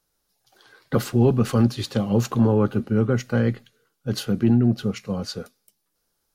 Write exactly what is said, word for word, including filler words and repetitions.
Davor befand sich der aufgemauerte Bürgersteig als Verbindung zur Straße.